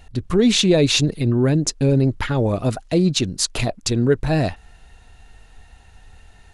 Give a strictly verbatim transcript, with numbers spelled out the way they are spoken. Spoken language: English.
Depreciation in rent-earning power of agents kept in repair.